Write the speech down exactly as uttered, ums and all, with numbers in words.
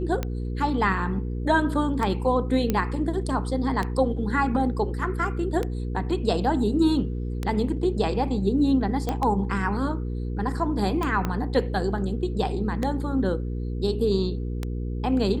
thức, hay là đơn phương thầy cô truyền đạt kiến thức cho học sinh, hay là cùng hai bên cùng khám phá kiến thức. Và tiết dạy đó dĩ nhiên là những cái tiết dạy đó thì dĩ nhiên là nó sẽ ồn ào hơn, mà nó không thể nào mà nó trật tự bằng những tiết dạy mà đơn phương được. Vậy thì em nghĩ